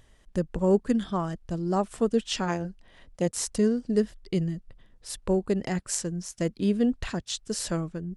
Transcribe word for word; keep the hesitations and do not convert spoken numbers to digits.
The broken heart, the love for the child that still lived in it, spoke in accents that even touched the servant.